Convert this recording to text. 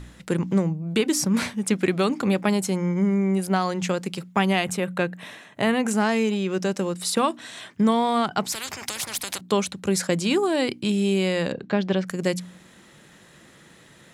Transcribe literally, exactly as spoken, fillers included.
ну, бебисом, типа ребенком. Я понятия не знала ничего о таких понятиях, как anxiety и вот это вот все. Но абсолютно точно, что это то, что происходило. И каждый раз, когда